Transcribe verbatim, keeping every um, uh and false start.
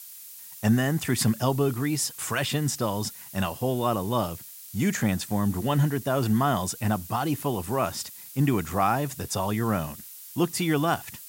And then through some elbow grease, fresh installs, and a whole lot of love, you transformed one hundred thousand miles and a body full of rust into a drive that's all your own. Look to your left.